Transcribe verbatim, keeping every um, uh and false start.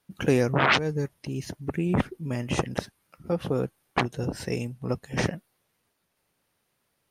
Unclear whether these brief mentions referred to the same location.